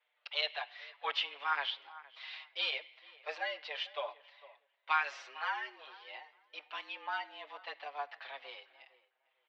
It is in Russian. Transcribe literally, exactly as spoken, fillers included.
Это очень важно. И вы знаете, что познание и понимание вот этого откровения,